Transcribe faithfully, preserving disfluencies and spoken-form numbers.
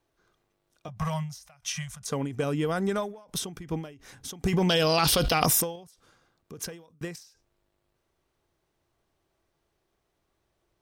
a bronze statue for Tony Bellew. And you know what? Some people may some people may laugh at that thought, but tell you what, this